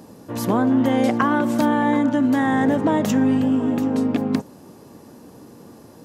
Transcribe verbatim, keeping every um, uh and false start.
One day I'll find the man of my dreams.